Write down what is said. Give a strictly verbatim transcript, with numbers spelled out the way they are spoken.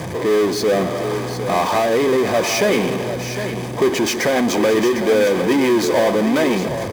is uh, uh, Ha'eli Hashem, which is translated, uh, these are the names.